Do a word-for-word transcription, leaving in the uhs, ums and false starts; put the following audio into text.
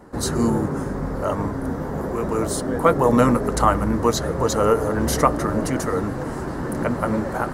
who um, was quite well known at the time and was was her, her instructor and tutor and, and, and